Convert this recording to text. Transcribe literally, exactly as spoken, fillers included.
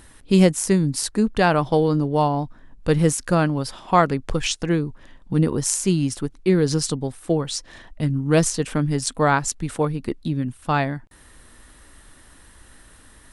He had soon scooped out a hole in the wall, but his gun was hardly pushed through when it was seized with irresistible force and wrested from his grasp before he could even fire.